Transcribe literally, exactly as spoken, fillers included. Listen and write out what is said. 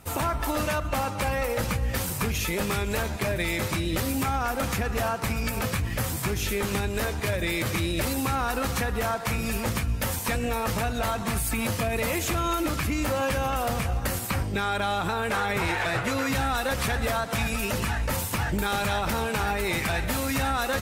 पाकुर पाते दुश्मन करे बीमार छॾिया थी, दुश्मन करे बीमार छॾिया थी। चङा भला ॾिसी परेशान थी विया, नारा हणाए अॼु यार छॾिया थी, नारा हणाए अॼु यार